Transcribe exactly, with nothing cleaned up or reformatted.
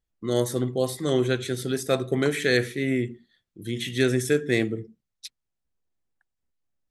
Nossa, eu não posso não. Eu já tinha solicitado com meu chefe vinte dias em setembro.